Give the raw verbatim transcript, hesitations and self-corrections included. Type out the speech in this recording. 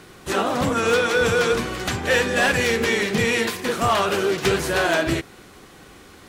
Canım ellerimin iftiharı güzeli.